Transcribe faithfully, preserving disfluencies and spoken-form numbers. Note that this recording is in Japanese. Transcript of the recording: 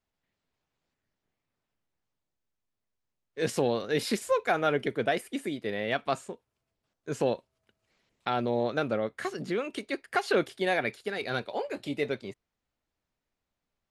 えそう、え疾走感のある曲大好きすぎてね、やっぱそ、そう、あの、なんだろう、歌詞、自分結局歌詞を聴きながら聴けない、あ、なんか音楽聴いてるときに、